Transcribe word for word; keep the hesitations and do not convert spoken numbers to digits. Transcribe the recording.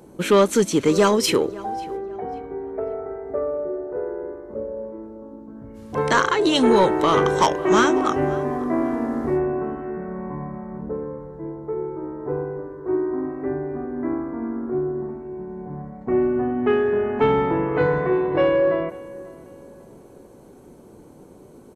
说自己的要求。答应我吧，好妈妈。